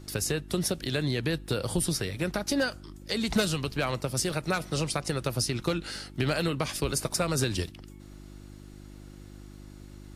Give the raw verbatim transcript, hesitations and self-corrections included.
فساد تنسب الى نيابات خصوصيه. كانت تعطينا اللي تنجم بالطبيعه من التفاصيل، خاطر نعرف تنجمش تعطينا التفاصيل الكل بما انه البحث والاستقصاء مازال جاري.